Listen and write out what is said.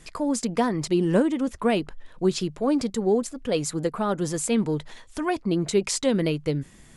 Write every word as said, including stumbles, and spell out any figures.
He caused a gun to be loaded with grape, which he pointed towards the place where the crowd was assembled, threatening to exterminate them.